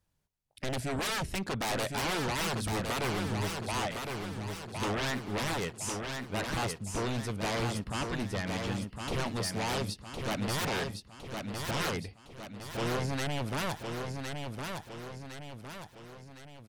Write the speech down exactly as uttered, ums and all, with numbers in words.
And if you really think about it, our lives were better when we were quiet. There weren't riots that cost billions of dollars in property damage and countless lives that mattered, that died. There wasn't any of that. There wasn't any of that. There wasn't any of that. There wasn't any of that.